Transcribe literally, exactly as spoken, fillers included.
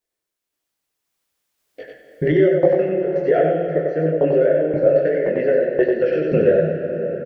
Wir hoffen, dass die anderen Fraktionen unsere Änderungsanträge in dieser Hinsicht unterstützen werden.